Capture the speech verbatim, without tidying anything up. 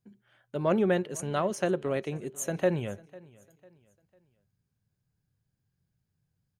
The monument is now celebrating its centennial.